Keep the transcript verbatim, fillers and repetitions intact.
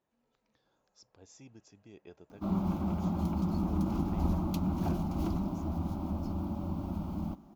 Спасибо тебе, это такое хорошее, сложное время, как мне тебя сам.